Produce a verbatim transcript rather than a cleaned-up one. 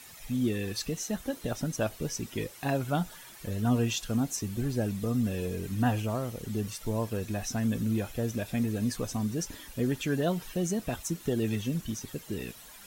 Puis euh, ce que certaines personnes ne savent pas, c'est qu'avant euh, l'enregistrement de ces deux albums euh, majeurs de l'histoire euh, de la scène new-yorkaise de la fin des années soixante-dix, ben Richard Hell faisait partie de Television, puis il s'est fait euh,